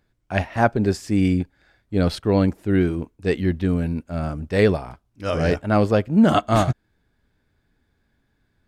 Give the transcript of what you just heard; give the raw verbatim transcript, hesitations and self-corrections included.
I happened to see, you know, scrolling through that you're doing um, De La, oh, right? Yeah. And I was like, nuh-uh.